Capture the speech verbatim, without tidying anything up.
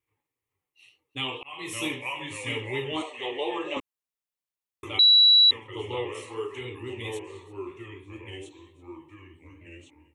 Now, obviously, no, obviously, you know, we want the lower number. The lowest we're doing Rubies. We're doing Rubies. We're doing Rubies.